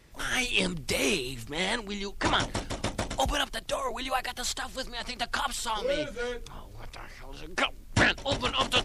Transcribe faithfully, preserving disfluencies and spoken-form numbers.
I am Dave, man. Will you... Come on. Open up the door, will you? I got the stuff with me. I think the cops saw me. What is it? Oh, what the hell is it? Go, man, open up the...